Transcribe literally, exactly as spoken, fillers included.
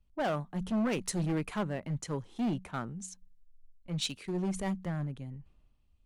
Well, I can wait till you recover until he comes. And she coolly sat down again.